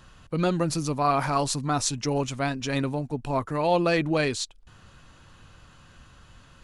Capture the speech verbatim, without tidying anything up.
Remembrances of our house, of Master George, of Aunt Jane, of Uncle Parker, are all laid waste.